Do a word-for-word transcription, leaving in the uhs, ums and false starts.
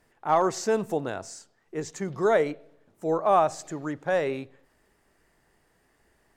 Our sinfulness is too great for us to repay